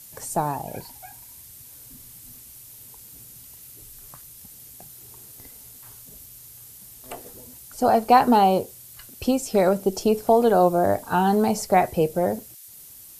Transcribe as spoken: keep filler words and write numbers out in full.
side. So I've got my piece here with the teeth folded over on my scrap paper.